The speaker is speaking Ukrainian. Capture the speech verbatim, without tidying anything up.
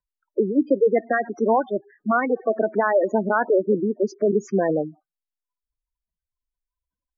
У віці дев'ятнадцять років Майліс потрапляє за грати з обійти з полісменом.